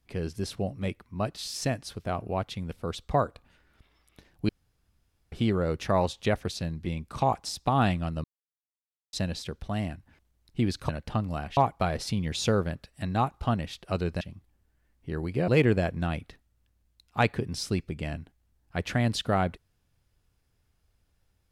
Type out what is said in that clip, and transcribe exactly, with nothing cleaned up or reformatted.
because this won't make much sense without watching the first part. We see hero Charles Jefferson being caught spying on the sinister plan. He was caught in a tongue lash, caught by a senior servant, and not punished other than... Here we go. Later that night, I couldn't sleep again. I transcribed